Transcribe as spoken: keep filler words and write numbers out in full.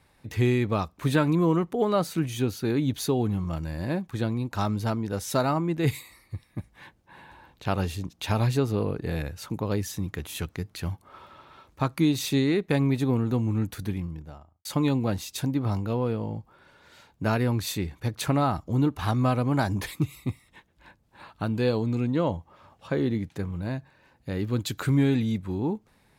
대박. 부장님이 오늘 보너스를 주셨어요. 입사 오 년 만에. 부장님 감사합니다. 사랑합니다. 잘하시, 잘하셔서 예, 성과가 있으니까 주셨겠죠. 박규희 씨, 백뮤직 오늘도 문을 두드립니다. 성영관 씨, 천디 반가워요. 나령 씨, 백천아 오늘 반말하면 안 되니? 안 돼요. 오늘은요 화요일이기 때문에 예, 이번 주 금요일 이 부